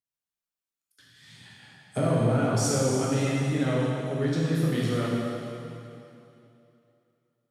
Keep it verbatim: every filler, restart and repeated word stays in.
Oh, wow. So, I mean, you know, originally from Israel.